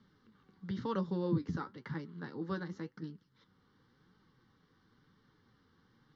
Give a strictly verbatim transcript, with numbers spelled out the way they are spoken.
before the whole world wakes up that kind like overnight cycling